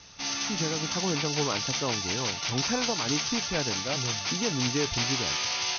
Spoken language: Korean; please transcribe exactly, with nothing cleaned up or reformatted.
제가 그 사고 현장 보면 안타까운 게요. 경찰을 더 많이 투입해야 된다. 네. 이게 문제의 본질이 아니에요.